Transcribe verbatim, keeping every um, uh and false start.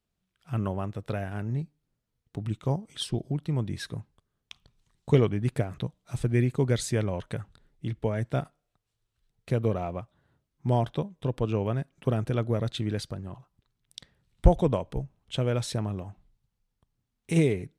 A novantatré anni pubblicò il suo ultimo disco, quello dedicato a Federico García Lorca, il poeta che adorava, morto troppo giovane durante la guerra civile spagnola. Poco dopo Chavela si ammalò e